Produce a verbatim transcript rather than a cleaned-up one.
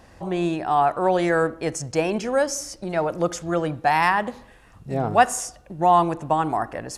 Me uh, earlier, it's dangerous. You know, it looks really bad. Yeah. What's wrong with the bond market?